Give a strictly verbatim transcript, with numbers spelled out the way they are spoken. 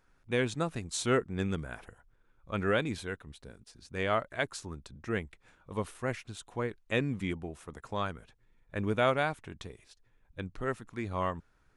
There's nothing certain in the matter. Under any circumstances, they are excellent to drink, of a freshness quite enviable for the climate, and without aftertaste, and perfectly harmless.